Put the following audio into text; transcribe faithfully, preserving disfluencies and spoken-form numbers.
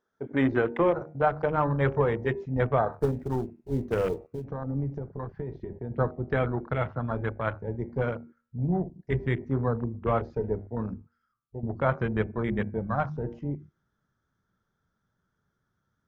prinzător dacă n-au nevoie de cineva pentru, uite, pentru o anumită profesie, pentru a putea lucra așa mai departe. Adică nu efectiv mă duc doar să le pun o bucată de pâine pe masă, ci